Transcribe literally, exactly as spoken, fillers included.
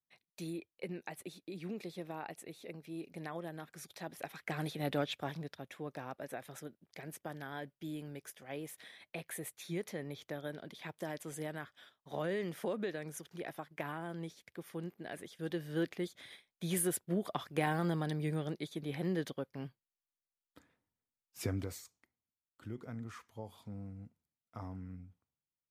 die in als ich Jugendliche war, als ich irgendwie genau danach gesucht habe, es einfach gar nicht in der deutschsprachigen Literatur gab. Also einfach so ganz banal, Being Mixed Race existierte nicht darin. Und ich habe da halt so sehr nach Rollen, Vorbildern gesucht und die einfach gar nicht gefunden. Also ich würde wirklich dieses Buch auch gerne meinem jüngeren Ich in die Hände drücken. Sie haben das Glück angesprochen, ähm,